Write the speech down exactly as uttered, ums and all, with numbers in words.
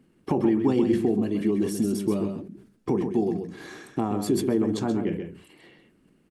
probably way before many of your listeners were probably born. Um, so it's a very long time ago.